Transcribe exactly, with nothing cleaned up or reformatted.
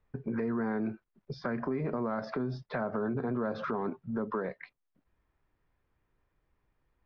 They ran Cycli Alaska's tavern and restaurant, The Brick.